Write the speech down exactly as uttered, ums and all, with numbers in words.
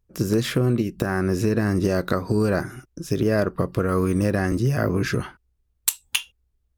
z'eshonda itaano z'erangi ya kahuura ziri aha rupapura rwine erangi ya bujwa.